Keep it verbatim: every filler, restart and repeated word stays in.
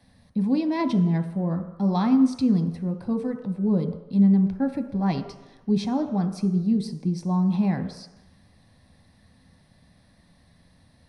If we imagine, therefore, a lion stealing through a covert of wood in an imperfect light, we shall at once see the use of these long hairs.